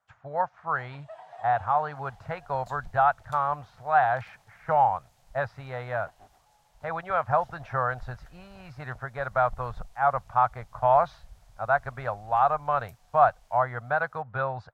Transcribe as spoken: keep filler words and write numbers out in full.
for free at hollywoodtakeover.com slash Sean, S E A N. Hey, when you have health insurance, it's easy to forget about those out-of-pocket costs. Now, that could be a lot of money, but are your medical bills